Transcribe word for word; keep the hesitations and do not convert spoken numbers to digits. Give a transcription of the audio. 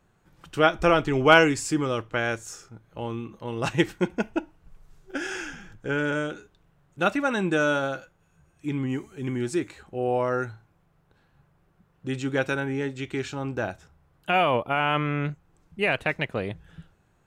Tarantino very similar paths on on life. uh, not even in the in mu in music, or did you get any education on that? Oh, um, yeah, technically.